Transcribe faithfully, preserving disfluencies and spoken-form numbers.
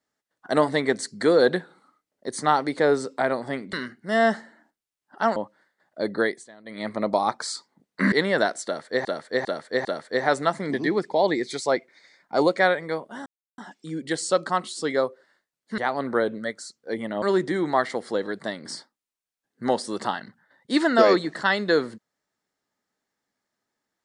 I don't think it's good. It's not because I don't think, hmm, nah, I don't know, a great sounding amp in a box. Any of that stuff. It stuff. It stuff. It stuff. It has nothing to do with quality. It's just like, I look at it and go, ah, you just subconsciously go, hmm, Gatlinbred makes, uh, you know, really do Marshall flavored things most of the time. Even though right. you kind of